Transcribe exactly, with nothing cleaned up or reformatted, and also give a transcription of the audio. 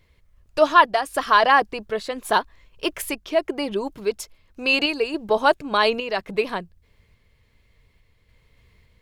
ਤੁਹਾਡਾ ਸਹਾਰਾ ਅਤੇ ਪ੍ਰਸ਼ੰਸਾ ਇੱਕ ਸਿੱਖਿਅਕ ਦੇ ਰੂਪ ਵਿੱਚ ਮੇਰੇ ਲਈ ਬਹੁਤ ਮਾਅਨੇ ਰੱਖਦੇ ਹਨ।